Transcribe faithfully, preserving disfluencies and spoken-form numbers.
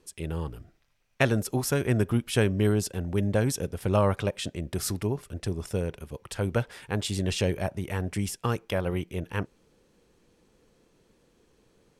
in Arnhem. Ellen's also in the group show Mirrors and Windows at the Falara Collection in Dusseldorf until the third of October, and she's in a show at the Andries Ike Gallery in Amsterdam.